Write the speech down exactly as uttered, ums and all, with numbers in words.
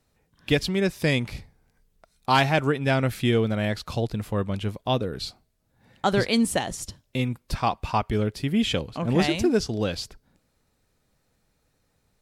Gets me to think. I had written down a few, and then I asked Colton for a bunch of others. Other incest. In top popular T V shows. Okay. And listen to this list.